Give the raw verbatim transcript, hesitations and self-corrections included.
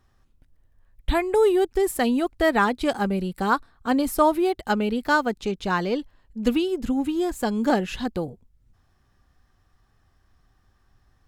ઠંડુ યુદ્ધ સંયુક્ત રાજ્ય અમેરિકા અને સોવિયેટ અમેરિકા વચ્ચે ચાલેલ દ્વિધ્રુવીય સંઘર્ષ હતો.